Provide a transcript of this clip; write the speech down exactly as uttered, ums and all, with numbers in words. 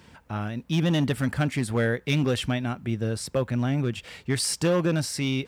Uh, and even in different countries where English might not be the spoken language, you're still going to see